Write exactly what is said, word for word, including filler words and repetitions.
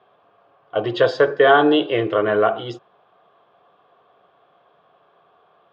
A diciassette anni entra nella East